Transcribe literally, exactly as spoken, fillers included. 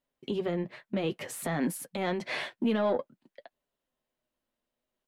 even make sense. And, you know,